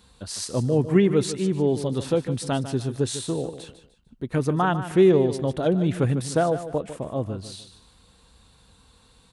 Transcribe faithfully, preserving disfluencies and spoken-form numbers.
A more grievous evils under circumstances of this sort, because a man feels not only for himself but for others.